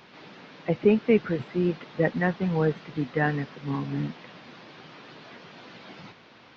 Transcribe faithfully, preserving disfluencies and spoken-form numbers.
I think they perceived that nothing was to be done at the moment.